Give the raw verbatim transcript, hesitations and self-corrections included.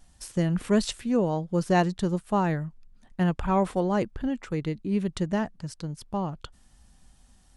Then fresh fuel was added to the fire, and a powerful light penetrated even to that distant spot.